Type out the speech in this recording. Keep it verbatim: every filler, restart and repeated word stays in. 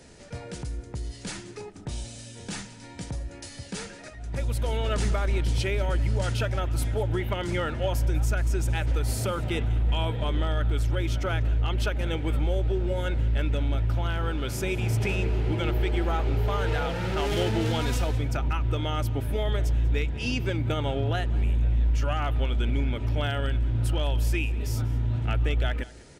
What's going on, everybody? It's J R. You are checking out the Sport Brief. I'm here in Austin, Texas at the Circuit of America's racetrack. I'm checking in with Mobil one and the McLaren Mercedes team. We're going to figure out and find out how Mobil one is helping to optimize performance. They're even going to let me drive one of the new McLaren twelve C's. I think I can